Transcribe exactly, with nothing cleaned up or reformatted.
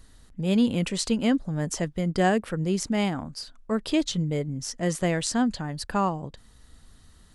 Many interesting implements have been dug from these mounds, or kitchen middens as they are sometimes called.